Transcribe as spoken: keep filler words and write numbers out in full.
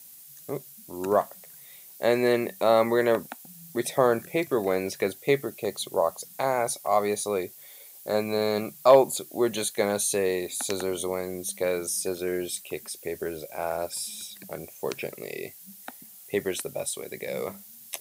Oh, rock. And then um, we're going to return paper wins because paper kicks rock's ass, obviously. And then else we're just going to say scissors wins because scissors kicks paper's ass, unfortunately. Paper's the best way to go.